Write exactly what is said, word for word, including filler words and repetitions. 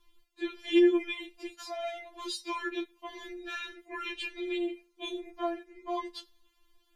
The Viewmate design was started by Nan originally, owned by Mott.